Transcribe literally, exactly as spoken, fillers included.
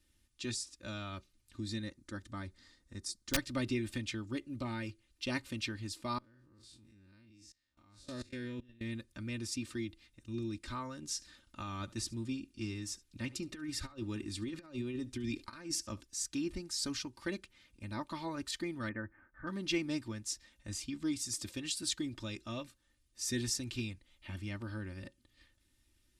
just uh, who's in it, directed by, it's directed by David Fincher, written by Jack Fincher, his father, and Amanda Seyfried and Lily Collins. Uh, this movie is nineteen thirties Hollywood is reevaluated through the eyes of scathing social critic and alcoholic screenwriter Herman J. Mankiewicz as he races to finish the screenplay of Citizen Kane. Have you ever heard of it?